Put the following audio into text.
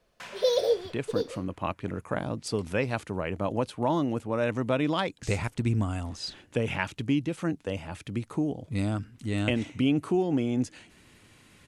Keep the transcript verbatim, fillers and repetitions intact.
different from the popular crowd, so they have to write about what's wrong with what everybody likes. They have to be Miles. They have to be different. They have to be cool. Yeah, yeah. And being cool means